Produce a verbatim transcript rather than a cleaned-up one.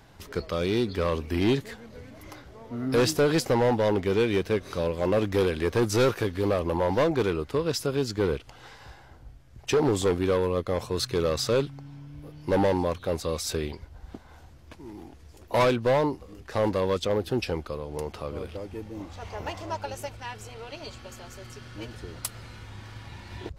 Կտայի գարդիրք, այստեղից նման բան գրել, եթե կարողանար գրել, եթե ձեռքը գնար նման բան գրելը, թող այստեղից գրել։ Չեմ ուզում վիրավորական խոսքեր ասել, նման մարկանց ասցեին։ Այլ բան, քան դավաճանություն չեմ կարող ոնոթագրել։ Շատ լավ, մենք հիմա կլսենք նաև զինվորին, ինչպես ասացիք։